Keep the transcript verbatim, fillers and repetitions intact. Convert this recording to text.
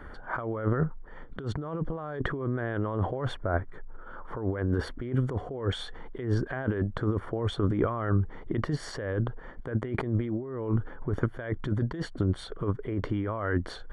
however, does not apply to a man on horseback, for when the speed of the horse is added to the force of the arm, it is said that they can be whirled with effect to the distance of eighty yards.